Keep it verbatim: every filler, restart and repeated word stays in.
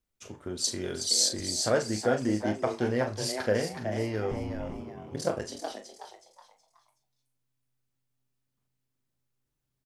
Je trouve que c'est, heu, c'est ça reste des quand même des des partenaires discrets, mais hem, mais sympathiques.